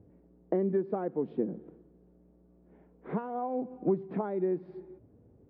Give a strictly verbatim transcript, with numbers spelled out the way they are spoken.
and discipleship. How was Titus